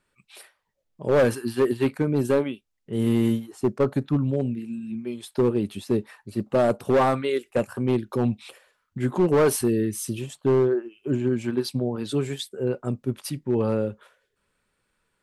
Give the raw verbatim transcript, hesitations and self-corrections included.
Ouais, j'ai j'ai que mes amis. Et c'est pas que tout le monde il met une story, tu sais. J'ai pas trois mille, quatre mille comme. Du coup, ouais, c'est c'est juste, euh, je, je laisse mon réseau juste euh, un peu petit pour euh,